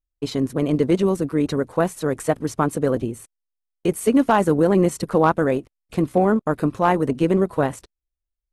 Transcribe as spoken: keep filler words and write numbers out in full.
when individuals agree to requests or accept responsibilities. It signifies a willingness to cooperate, conform, or comply with a given request,